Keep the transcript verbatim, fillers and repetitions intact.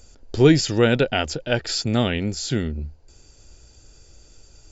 Place red at x nine soon.